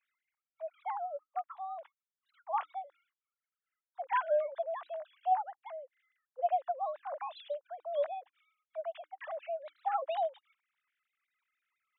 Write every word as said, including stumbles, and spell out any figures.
And so, of course, often, the government did not interfere with them because the water on their ship was needed and because the country was so big.